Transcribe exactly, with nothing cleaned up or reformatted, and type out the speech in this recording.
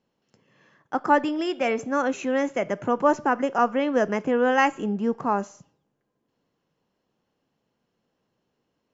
Accordingly, there is no assurance that the proposed public offering will materialise in due course.